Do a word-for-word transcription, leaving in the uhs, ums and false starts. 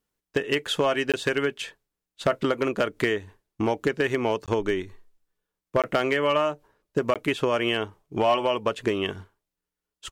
ਤੇ ਇੱਕ ਸਵਾਰੀ ਦੇ ਸਿਰ ਵਿੱਚ ਸੱਟ ਲੱਗਣ ਕਰਕੇ ਮੌਕੇ 'ਤੇ ਹੀ ਮੌਤ ਹੋ ਗਈ, ਪਰ ਟਾਂਗੇ ਵਾਲਾ ਤੇ ਬਾਕੀ ਸਵਾਰੀਆਂ ਵਾਲ-ਵਾਲ ਬਚ ਗਈਆਂ।